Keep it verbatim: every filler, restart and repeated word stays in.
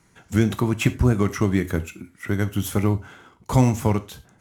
wyjątkowo ciepłego człowieka, człowieka, który stwarzał komfort